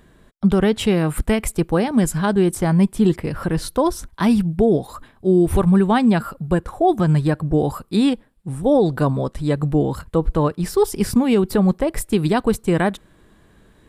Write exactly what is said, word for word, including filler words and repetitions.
До речі, в тексті поеми згадується не тільки Христос, а й Бог у формулюваннях Бетховен як Бог і Волгамот як Бог. Тобто Ісус існує у цьому тексті в якості радж